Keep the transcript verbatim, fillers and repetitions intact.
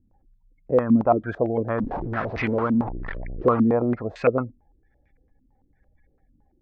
Um, my dad just got going ahead, and that was a low in, joined the early, I was seven.